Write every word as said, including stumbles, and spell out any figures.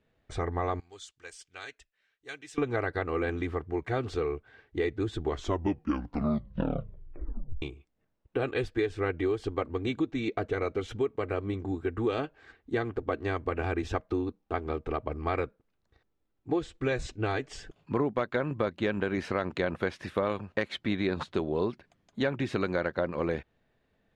Pasar malam Most Blessed Night yang diselenggarakan oleh Liverpool Council, yaitu sebuah suburb yang terletak. Dan S B S Radio sempat mengikuti acara tersebut pada minggu kedua, yang tepatnya pada hari Sabtu tanggal delapan Maret. Most Blessed Nights merupakan bagian dari serangkaian festival Experience the World yang diselenggarakan oleh